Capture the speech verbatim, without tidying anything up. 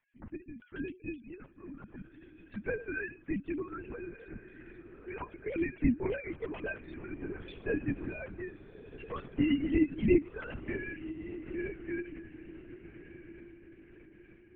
Il fallait que je dise. C'est pas cela qui me rejoignent. Mais en tout cas, merci pour la recommandation de la finale des blagues. Je pense qu'il est, il est temps que